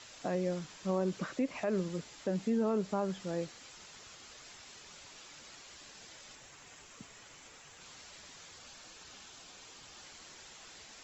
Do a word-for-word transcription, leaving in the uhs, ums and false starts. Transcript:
ايوه، هو التخطيط حلو بس التنفيذ هو اللي صعب شويه.